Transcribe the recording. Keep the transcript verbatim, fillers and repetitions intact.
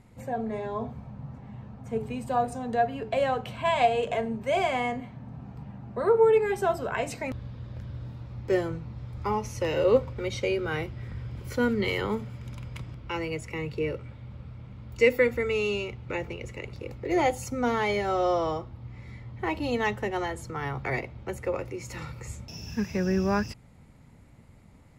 thumbnail, take these dogs on a W A L K, and then we're rewarding ourselves with ice cream. Boom. Also, let me show you my thumbnail. I think it's kind of cute. Different for me, but I think it's kind of cute. Look at that smile. How can you not click on that smile? All right, let's go walk these dogs. Okay, we walked